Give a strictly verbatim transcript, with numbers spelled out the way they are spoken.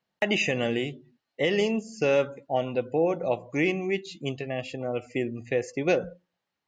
Additionally, Ellis served on the board of Greenwich International Film Festival.